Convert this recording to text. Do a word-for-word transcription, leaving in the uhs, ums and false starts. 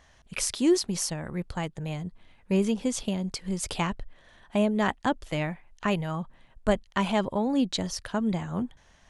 "Excuse me, sir," replied the man, raising his hand to his cap. "I am not up there, I know, but I have only just come down."